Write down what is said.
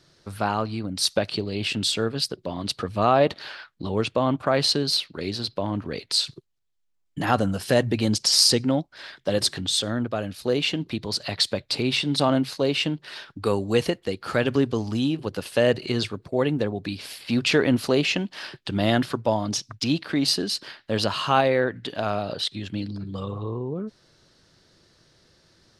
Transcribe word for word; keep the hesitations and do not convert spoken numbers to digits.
value and speculation service that bonds provide, lowers bond prices, raises bond rates. Now then, the Fed begins to signal that it's concerned about inflation. People's expectations on inflation go with it. They credibly believe what the Fed is reporting. There will be future inflation. Demand for bonds decreases. There's a higher, uh, excuse me, lower.